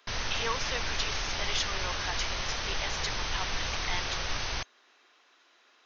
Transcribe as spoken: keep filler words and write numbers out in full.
He also produces editorial cartoons for the Eston Republic and